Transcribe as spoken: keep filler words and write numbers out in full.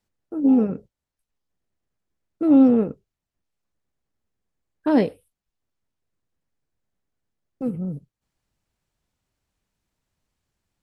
うん、うん、はい。うん、うん。